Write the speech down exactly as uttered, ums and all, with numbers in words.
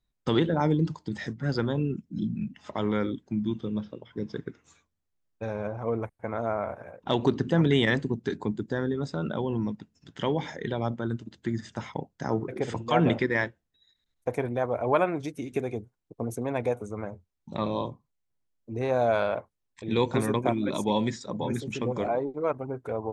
طب ايه الالعاب اللي انت كنت بتحبها زمان على الكمبيوتر مثلا وحاجات زي كده؟ أه هقول لك انا. او كنت بتعمل ايه يعني؟ انت كنت كنت بتعمل ايه مثلا اول ما بت- بتروح؟ ايه الالعاب بقى اللي انت كنت بتيجي تفتحها وبتاع؟ فاكر فكرني اللعبه كده يعني. فاكر اللعبه اولا جي تي اي كده كده، كنا مسمينها جاتا زمان. اه، اللي هي اللي هو كان الجزء بتاع الراجل الفايس ابو سيتي. قميص ابو الفايس قميص سيتي اللي هو، مشجر ده. ايوه الراجل